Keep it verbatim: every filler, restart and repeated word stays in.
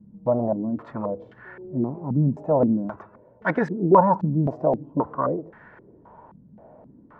running a light to it, and I'll be instilling that. I guess what has to be instilled, right?